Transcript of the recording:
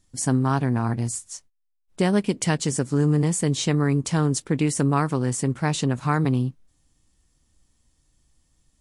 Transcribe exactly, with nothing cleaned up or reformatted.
some modern artists. Delicate touches of luminous and shimmering tones produce a marvelous impression of harmony.